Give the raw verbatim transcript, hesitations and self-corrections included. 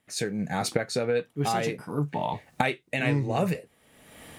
certain aspects of it. It was such I, a curveball. I and mm. I love it.